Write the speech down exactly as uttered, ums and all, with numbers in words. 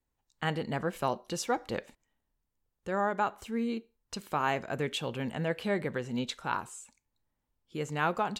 and it never felt disruptive. There are about three to five other children and their caregivers in each class. He has now gotten